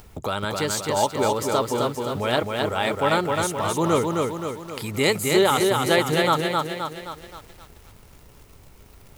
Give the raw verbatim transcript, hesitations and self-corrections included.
दुकानाचें stock वेवस्थापन म्हळ्यार पुरायपणान घुसपागोंदळ. कितेंच जंय आसूंक जाय थंय ना.